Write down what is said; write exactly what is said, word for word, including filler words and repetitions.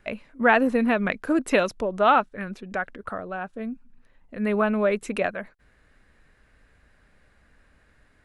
rather than have my coattails pulled off, answered Doctor Carr, laughing, and they went away together.